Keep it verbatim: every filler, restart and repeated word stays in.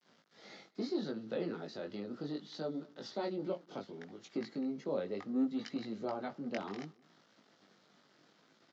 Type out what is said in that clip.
This is a very nice idea because it's um, a sliding block puzzle which kids can enjoy. They can move these pieces right up and down.